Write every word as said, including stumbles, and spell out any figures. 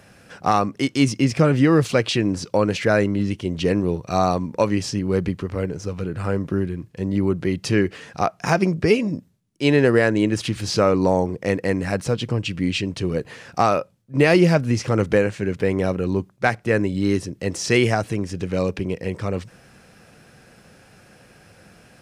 Um, is is kind of your reflections on Australian music in general. Um, obviously, we're big proponents of it at Homebrewed, and, and you would be too. Uh, having been in and around the industry for so long and, and had such a contribution to it, uh, now you have this kind of benefit of being able to look back down the years and, and see how things are developing and kind of